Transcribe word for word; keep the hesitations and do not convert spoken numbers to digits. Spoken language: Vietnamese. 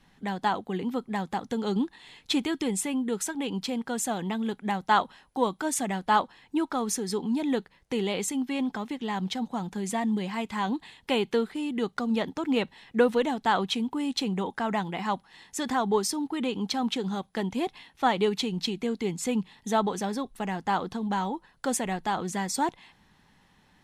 đào tạo của lĩnh vực đào tạo tương ứng. Chỉ tiêu tuyển sinh được xác định trên cơ sở năng lực đào tạo của cơ sở đào tạo, nhu cầu sử dụng nhân lực, tỷ lệ sinh viên có việc làm trong khoảng thời gian mười hai tháng kể từ khi được công nhận tốt nghiệp đối với đào tạo chính quy trình độ cao đẳng đại học. Dự thảo bổ sung quy định trong trường hợp cần thiết phải điều chỉnh chỉ tiêu tuyển sinh do Bộ Giáo dục và Đào tạo thông báo cơ sở đào tạo rà soát